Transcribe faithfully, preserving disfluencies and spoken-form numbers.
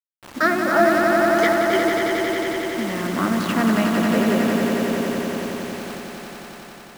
Yeah, Mom is trying to make a video.